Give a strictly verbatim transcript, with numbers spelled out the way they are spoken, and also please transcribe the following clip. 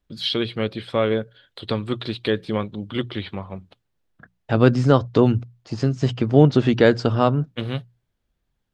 Jetzt stelle ich mir halt die Frage, tut dann wirklich Geld jemanden glücklich machen? Aber die sind auch dumm. Die sind es nicht gewohnt, so viel Geld zu haben. Mhm.